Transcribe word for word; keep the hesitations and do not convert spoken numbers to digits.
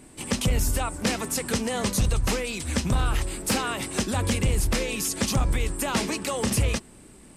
Can't stop, never take a nail to the grave. My time, like it in space. Drop it down, we gon' take